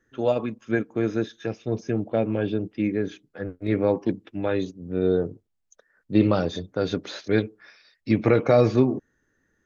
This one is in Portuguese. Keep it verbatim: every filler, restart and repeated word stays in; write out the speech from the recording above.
o hábito de ver coisas que já são assim um bocado mais antigas, a nível tipo mais de, de imagem, estás a perceber? E por acaso